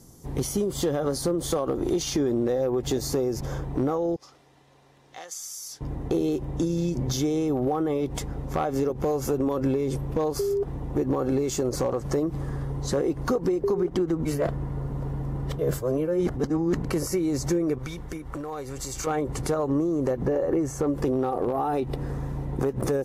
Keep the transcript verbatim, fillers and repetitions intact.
it seems to have some sort of issue in there, which it says null S A E J one eight five zero pulse with modulation, pulse with modulation sort of thing. So it could be, it could be to the that. You know, but you can see it's doing a beep beep noise, which is trying to tell me that there is something not right with the